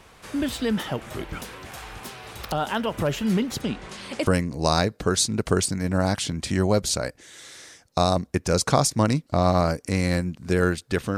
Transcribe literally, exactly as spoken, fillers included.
Muslim Help Group. Uh, and Operation Mincemeat. Bring live person-to-person interaction to your website. Um, it does cost money, uh, and there's different